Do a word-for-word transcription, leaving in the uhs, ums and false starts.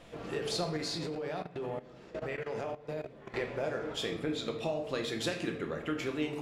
if somebody sees the way I'm doing, maybe it'll help them get better. Saint Vincent de Paul Place Executive Director Jillian